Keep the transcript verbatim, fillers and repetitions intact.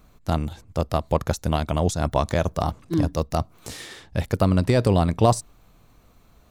tämän tota, podcastin aikana useampaa kertaa. Mm. Ja tota, ehkä tämmöinen tietynlainen klass